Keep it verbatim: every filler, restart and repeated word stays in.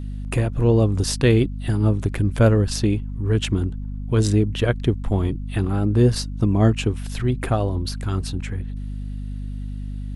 Capital of the state and of the Confederacy, Richmond, was the objective point, and on this the march of three columns concentrated.